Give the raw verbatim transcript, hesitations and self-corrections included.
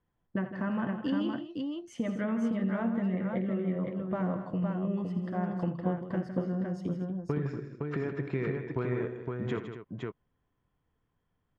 la cama, la cama y, y siempre vamos siempre a tener el oído ocupado con música, con podcast, cosas así. Pues fíjate que puede, puede yo, yo